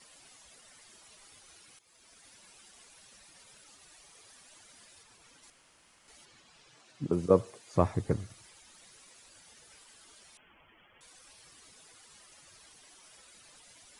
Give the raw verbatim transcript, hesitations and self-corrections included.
بالظبط، صح كده.